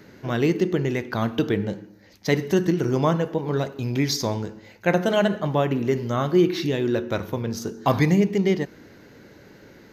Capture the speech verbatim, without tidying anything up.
മലയത്തെ പെണ്ണിലെ കാട്ടുപെണ്ണ്, ചരിത്രത്തിൽ റഹ്മാനൊപ്പമുള്ള English song, Kadathanadan അമ്പാടിയിലെ നാഗയക്ഷിയായുള്ള performance, അഭിനയത്തിൻ്റെ